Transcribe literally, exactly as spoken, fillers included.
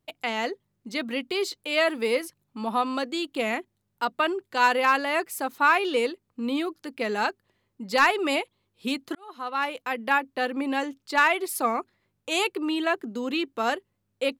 oil जे British Airways मोहम्मदीकेँ अपन कार्यालयक सफाई लेल नियुक्त कयलक, जाहिमे हीथ्रो हवाई अड्डा टर्मिनल चारि सँ एक मीलक दूरी पर एकटा